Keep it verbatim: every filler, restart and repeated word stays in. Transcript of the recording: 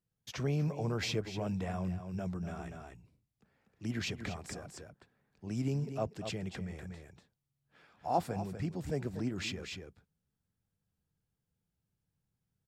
Stream Ownership Rundown number nine. Leadership concept. Leading up the chain of command. Often, when people think of leadership,